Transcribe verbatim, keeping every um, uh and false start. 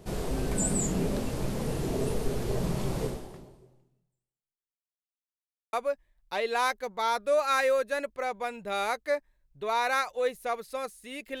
अब अयलाक बादो आयोजन प्रबंधक द्वारा ओहि सबसँ सीख